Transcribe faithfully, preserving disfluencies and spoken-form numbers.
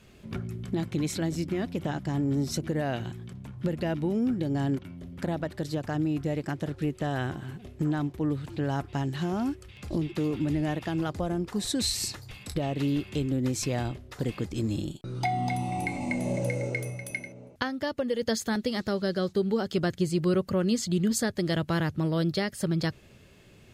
Nah, kini selanjutnya kita akan segera bergabung dengan kerabat kerja kami dari kantor berita enam puluh delapan H untuk mendengarkan laporan khusus dari Indonesia berikut ini. Angka penderita stunting atau gagal tumbuh akibat gizi buruk kronis di Nusa Tenggara Barat melonjak semenjak